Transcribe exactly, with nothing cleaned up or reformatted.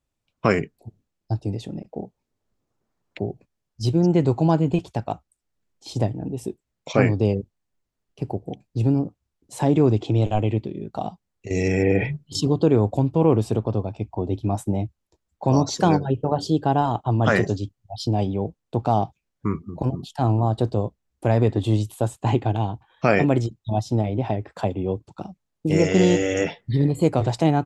はい。なんて言うんでしょうね。こう、こう、自分でどこまでできたか次第なんです。はい。なので、結構こう、自分の裁量で決められるというか、ええ仕事量をコントロールすることが結構できますね。このあ、それ、期間は忙しいから、あんまりはい。ちょっと実験はしないよとか、うん、うん、うん。この期間はちょっとプライベート充実させたいから、はい。あんまり実験はしないで早く帰るよとか、で逆にええ自分で成果を出したいな